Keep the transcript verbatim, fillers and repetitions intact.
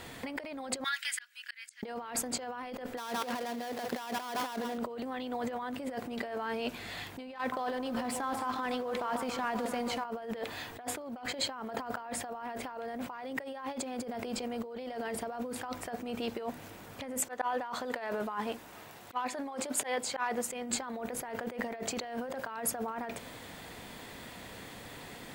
करे नौजवान के जख्मी करे छो वारसन चयो आहे त प्लाट जे हलंदड़ तकरार तार छाबरनि गोलियूं हणी नौजवान खे ज़ख्मी कयो आहे। न्यूयॉर्क कॉलोनी भरसां साहाणी ॻोठ वासी शाहिद हुसैन शाह वल्द रसूल बख्श शाह मथा कार सवार हथियारबंदनि फायरिंग कई आहे, जंहिं जे नतीजे में गोली लॻण सबबि हू सख़्त ज़ख्मी थी पियो, खेसि अस्पताल दाख़िल कयो वियो आहे। वारसन मूजिब सैयद शाहिद हुसैन शाह मोटरसाइकिल ते घर अची रहियो हो त कार सवार